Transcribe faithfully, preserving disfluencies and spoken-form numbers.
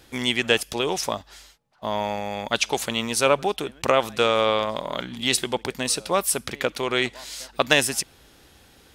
не видать плей-оффа. Очков они не заработают. Правда, есть любопытная ситуация, при которой одна из этих